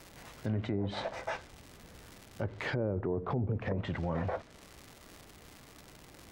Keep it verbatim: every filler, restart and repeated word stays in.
than it is a curved or a complicated one.